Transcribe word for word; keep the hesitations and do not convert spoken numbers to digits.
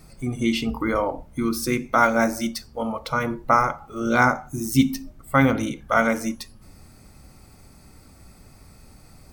in Haitian Creole. You say parasite. One more time. Parasite. Finally, parasite.